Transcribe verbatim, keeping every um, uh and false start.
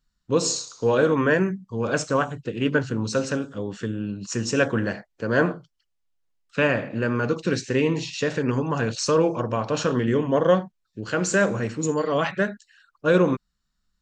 بص، هو ايرون مان هو اذكى واحد تقريبا في المسلسل او في السلسله كلها، تمام. فلما دكتور سترينج شاف ان هم هيخسروا اربعتاشر مليون مره وخمسه وهيفوزوا مره واحده، ايرون